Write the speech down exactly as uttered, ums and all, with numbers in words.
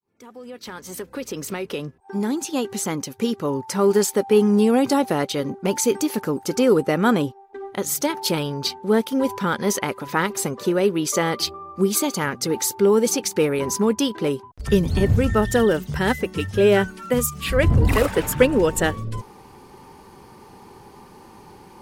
Double your chances of quitting smoking. ninety-eight percent of people told us that being neurodivergent makes it difficult to deal with their money. At Step Change, working with partners Equifax and Q A Research, we set out to explore this experience more deeply. In every bottle of Perfectly Clear, there's triple filtered spring water.